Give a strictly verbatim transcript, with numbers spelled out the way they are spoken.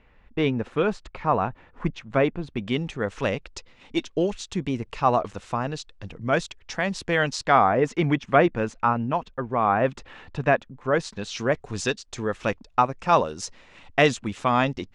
Being the first colour which vapours begin to reflect, it ought to be the colour of the finest and most transparent skies, in which vapours are not arrived to that grossness requisite to reflect other colours, as we find it